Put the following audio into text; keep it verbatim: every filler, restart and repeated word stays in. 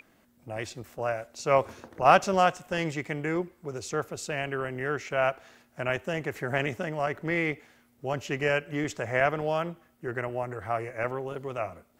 nice and flat. So lots and lots of things you can do with a surface sander in your shop. And I think if you're anything like me, once you get used to having one, you're going to wonder how you ever lived without it.